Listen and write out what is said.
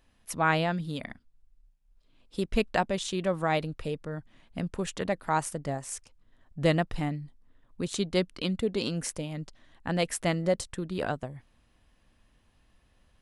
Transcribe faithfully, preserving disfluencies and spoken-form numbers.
It's why I'm here." He picked up a sheet of writing paper and pushed it across the desk, then a pen, which he dipped into the inkstand and extended to the other.